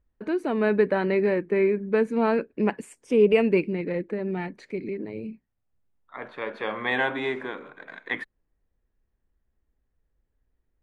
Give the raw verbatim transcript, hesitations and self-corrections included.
तो समय बिताने गए थे, बस वहाँ स्टेडियम देखने गए थे, मैच के लिए नहीं। अच्छा अच्छा, मेरा भी एक